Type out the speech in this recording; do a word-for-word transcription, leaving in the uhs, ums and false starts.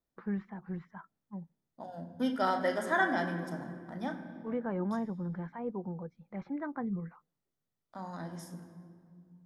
불사, 불사. 어. 어, 그러니까 내가 사람이 아닌 거잖아. 아니야? 우리가 영화에서 보는 그냥 사이보그인 거지. 내가 심장까지 몰라. 어, 알겠어.